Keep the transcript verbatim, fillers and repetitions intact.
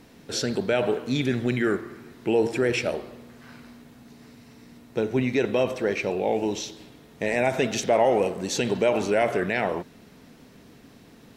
a single bevel even when you're below threshold. But when you get above threshold, all those, and I think just about all of the single bevels that are out there now are